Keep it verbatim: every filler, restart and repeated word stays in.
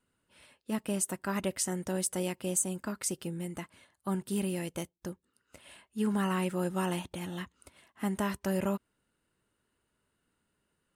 Jakeesta kahdeksantoista jakeeseen kaksikymmentä on kirjoitettu: Jumala ei voi valehdella, hän tahtoi rohkeutta.